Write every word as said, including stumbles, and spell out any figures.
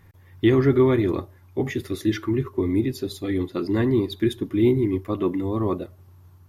Я уже говорила, общество слишком легко мирится в своем сознании с преступлениями подобного рода.